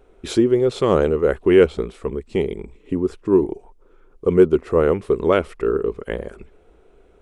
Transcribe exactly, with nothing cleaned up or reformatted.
Receiving a sign of acquiescence from the king, he withdrew, amid the triumphant laughter of Anne.